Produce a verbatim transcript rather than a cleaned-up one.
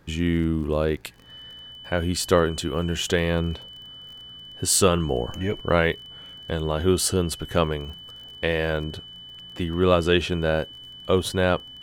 You like how he's starting to understand his son more, yep. right? And like who his son's becoming, and the realization that, oh snap,